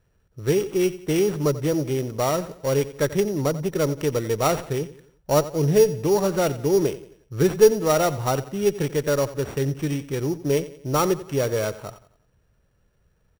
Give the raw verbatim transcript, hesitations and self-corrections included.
वे एक तेज मध्यम गेंदबाज और एक कठिन मध्य क्रम के बल्लेबाज थे और उन्हें दो हज़ार दो में विजडन द्वारा भारतीय क्रिकेटर ऑफ द सेंचुरी के रूप में नामित किया गया था।